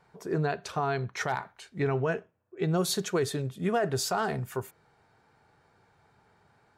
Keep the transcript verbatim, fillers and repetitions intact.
in that time trapped. You know, when in those situations, you had to sign for